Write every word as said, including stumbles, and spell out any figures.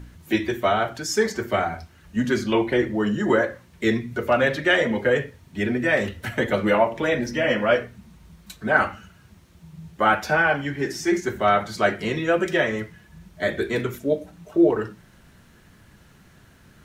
fifty-five to sixty-five. You just locate where you at in the financial game, okay? Get in the game, because we're all playing this game, right? Now, by the time you hit sixty-five, just like any other game, at the end of fourth quarter,